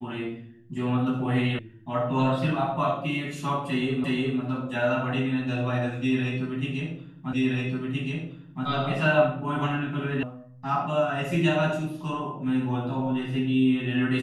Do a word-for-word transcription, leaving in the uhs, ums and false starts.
पूरे, जो मतलब पोहे। और तो और सिर्फ आपको आपकी एक शॉप चाहिए चाहिए, मतलब ज्यादा बड़ी भी नहीं, दस बाय दस की रही तो भी ठीक है, दे रही तो भी ठीक है। मतलब कैसा पोहे बनाने के लिए आप ऐसी जगह चूज करो, मैं बोलता हूँ, जैसे कि रेलवे